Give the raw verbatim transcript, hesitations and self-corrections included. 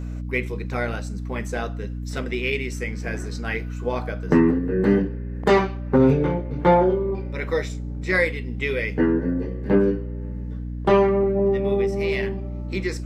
Grateful Guitar Lessons points out that some of the eighties things has this nice walk up. This, but of course Jerry didn't do a. They move his hand. He just